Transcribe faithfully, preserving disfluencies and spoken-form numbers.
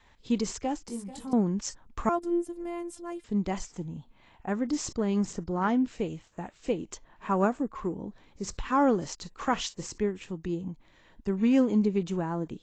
He discussed in tones problems of man's life and destiny, ever displaying sublime faith that fate, however cruel, is powerless to crush the spiritual being, the real individuality.